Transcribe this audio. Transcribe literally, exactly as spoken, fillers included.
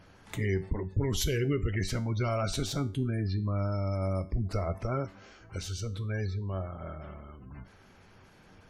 che prosegue, perché siamo già alla sessantunesima puntata, la sessantunesima